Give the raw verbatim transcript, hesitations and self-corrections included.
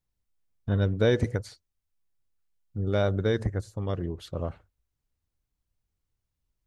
انا بدايتي كانت لا بدايتي كانت في ماريو بصراحة.